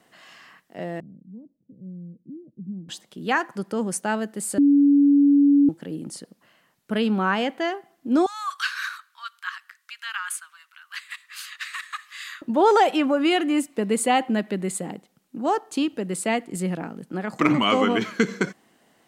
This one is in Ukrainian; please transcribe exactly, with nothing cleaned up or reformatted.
Е, і, знову ж таки, як до того ставитися українцю? Приймаєте? Ну, отак, підараса вибрали. Була імовірність п'ятдесят на п'ятдесят. От ті п'ятдесят зіграли. На рахунок того,